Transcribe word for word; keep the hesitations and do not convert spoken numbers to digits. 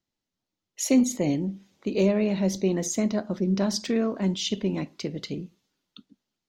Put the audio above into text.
Since then, the area has been a centre of industrial and shipping activity.